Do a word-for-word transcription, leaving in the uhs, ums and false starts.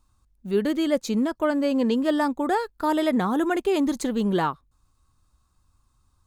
விடுதில சின்னக் குழந்தைங்க நீங்கல்லாம் கூட காலைல நாலு மணிக்கே எந்திரிச்சுருவீங்களா?